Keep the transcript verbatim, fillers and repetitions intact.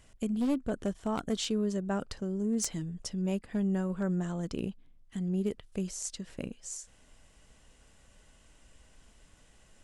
It needed but the thought that she was about to lose him to make her know her malady and meet it face to face.